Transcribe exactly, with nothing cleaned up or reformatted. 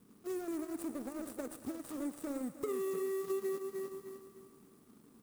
Anyone who answers the voice that's constantly saying